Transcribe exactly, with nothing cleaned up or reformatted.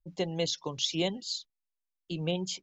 senten més conscients i menys